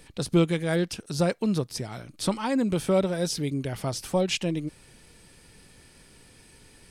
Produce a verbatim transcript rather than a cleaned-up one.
Das Bürgergeld sei unsozial. Zum einen befördere es wegen der fast vollständigen